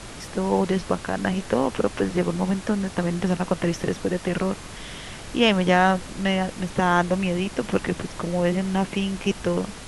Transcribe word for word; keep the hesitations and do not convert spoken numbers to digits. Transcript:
historias bacanas y todo, pero pues llegó un momento donde también empezaron a contar historias pues de terror. Y ahí me ya me, me está dando miedito porque pues como es en una finca y todo.